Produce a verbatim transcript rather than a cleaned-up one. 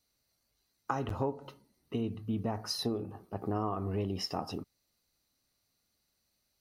I'd hoped they'd be back soon, but now I'm really starting.